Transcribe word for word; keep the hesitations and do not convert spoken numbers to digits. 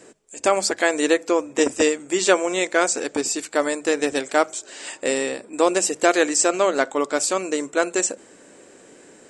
Estamos acá en directo desde Villa Muñecas, específicamente desde el C A P S, eh, donde se está realizando la colocación de implantes